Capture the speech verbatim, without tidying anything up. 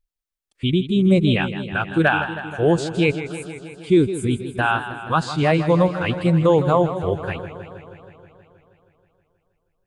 フィリピンメディア、ラプラー、公式 X、旧 Twitter は試合後の会見動画を公開。